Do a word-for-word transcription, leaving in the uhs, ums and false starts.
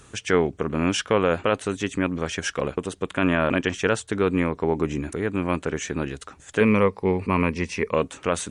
Kościół, problemy w szkole, praca z dziećmi odbywa się w szkole. To spotkania najczęściej raz w tygodniu, około godziny. Jeden wolontariusz, jedno dziecko. W tym roku mamy dzieci od klasy